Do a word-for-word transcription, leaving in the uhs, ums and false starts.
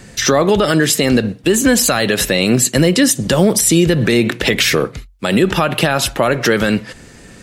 struggle to understand the business side of things, and they just don't see the big picture. My new podcast, Product Driven,